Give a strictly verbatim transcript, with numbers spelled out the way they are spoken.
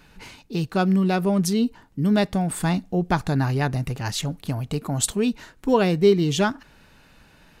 Et comme nous l'avons dit, nous mettons fin aux partenariats d'intégration qui ont été construits pour aider les gens